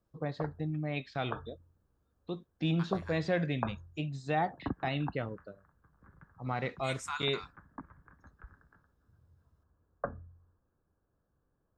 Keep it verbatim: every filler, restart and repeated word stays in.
पैंसठ दिन में एक साल हो गया, तो तीन हाँ सौ जी हाँ जी। पैंसठ दिन नहीं, एग्जैक्ट टाइम क्या होता है हमारे एक अर्थ साल के? का?